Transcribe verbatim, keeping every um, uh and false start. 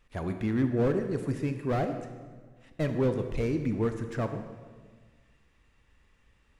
Can we be rewarded if we think right? And will the pay be worth the trouble?